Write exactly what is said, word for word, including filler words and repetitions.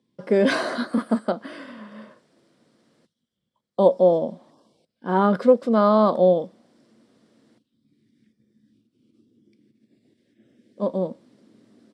그 어어. 아 그렇구나. 어. 어어.